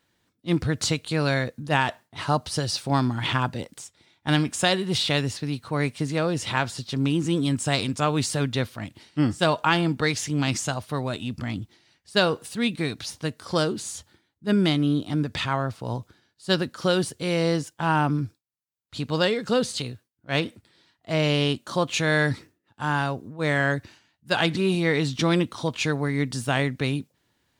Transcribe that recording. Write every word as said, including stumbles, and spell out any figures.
in particular that helps us form our habits. And I'm excited to share this with you, Corey, because you always have such amazing insight and it's always so different. Mm. So I am bracing myself for what you bring. So three groups, the close, the many, and the powerful. So the close is um, people that you're close to, right? A culture uh, where the idea here is join a culture where you're desired by,